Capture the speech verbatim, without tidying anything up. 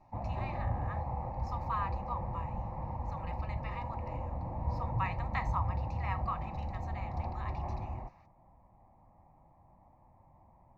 ที่ให้หาโซฟาที่บอกไปส่งเรฟเฟอเรนซ์ไปให้หมดแล้วส่งไปตั้งแต่สองอาทิตย์ที่แล้วก่อนให้บีมนักแสดงในเมื่ออาทิตย์ที่แล้ว